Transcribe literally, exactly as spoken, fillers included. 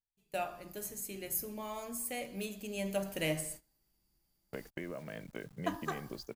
Entonces si le sumo once, mil quinientos tres. Efectivamente, mil quinientos tres.